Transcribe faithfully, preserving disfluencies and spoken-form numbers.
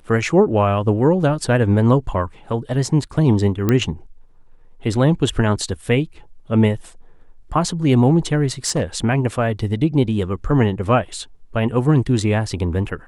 For a short while, the world outside of Menlo Park held Edison's claims in derision. His lamp was pronounced a fake, a myth, possibly a momentary success magnified to the dignity of a permanent device by an overenthusiastic inventor.